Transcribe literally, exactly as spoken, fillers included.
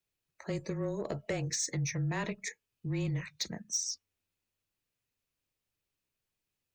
played the role of Banks in dramatic reenactments.